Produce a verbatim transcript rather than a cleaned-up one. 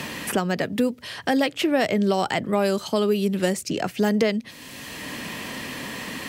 Slamet Abdoob, a lecturer in law at Royal Holloway University of London,